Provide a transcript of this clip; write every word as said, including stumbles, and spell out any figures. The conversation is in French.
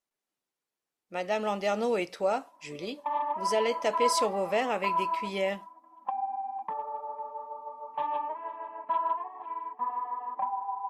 Madame Landernau et toi, Julie, vous allez taper sur vos verres avec des cuillères.